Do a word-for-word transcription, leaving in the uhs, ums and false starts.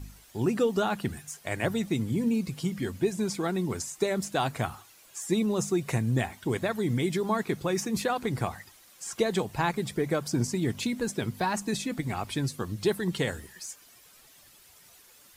legal documents, and everything you need to keep your business running with Stamps dot com. Seamlessly connect with every major marketplace and shopping cart. Schedule package pickups and see your cheapest and fastest shipping options from different carriers.